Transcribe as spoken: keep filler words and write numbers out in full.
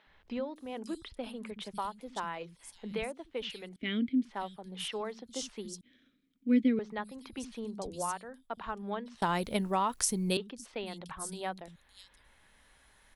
The old man whipped the handkerchief off his eyes, and there the fisherman found himself on the shores of the sea, where there was nothing to be seen but water upon one side and rocks and naked sand upon the other.